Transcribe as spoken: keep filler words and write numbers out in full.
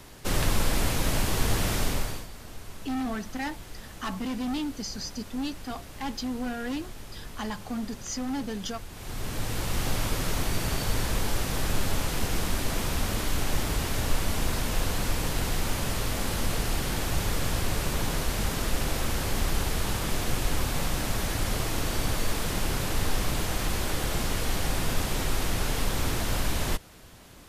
Inoltre ha brevemente sostituito Eddie Waring alla conduzione del gioco.